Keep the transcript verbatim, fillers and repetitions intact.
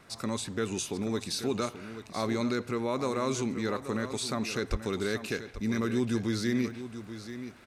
nosi bezuslovno uvek i svuda, ali onda je prevladao razum, jer ako neko sam šeta pored reke i nema ljudi u blizini,